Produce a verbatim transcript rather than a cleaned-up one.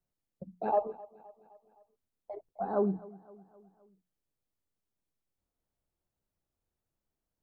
قوي.